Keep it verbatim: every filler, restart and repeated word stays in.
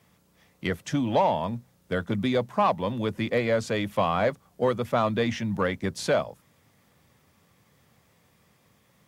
If too long, there could be a problem with the A S A five or the foundation brake itself.